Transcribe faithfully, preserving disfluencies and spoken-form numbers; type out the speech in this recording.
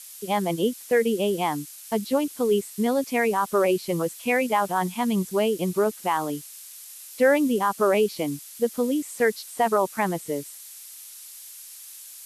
p m and eight thirty a m A joint police-military operation was carried out on Hemmings Way in Brook Valley. During the operation, the police searched several premises.